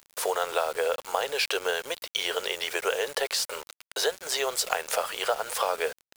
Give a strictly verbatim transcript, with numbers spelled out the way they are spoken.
Telefonanlage Meine Stimme mit Ihren individuellen Texten. Senden Sie uns einfach Ihre Anfrage.